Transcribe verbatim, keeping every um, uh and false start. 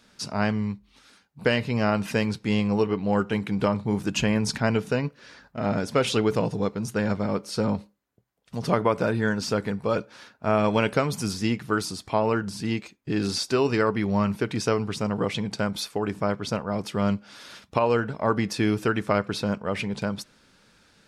I'm banking on things being a little bit more dink and dunk, move the chains kind of thing, uh, especially with all the weapons they have out. So we'll talk about that here in a second. But uh, when it comes to Zeke versus Pollard, Zeke is still the R B one, fifty-seven percent of rushing attempts, forty-five percent routes run. Pollard, R B two, thirty-five percent rushing attempts.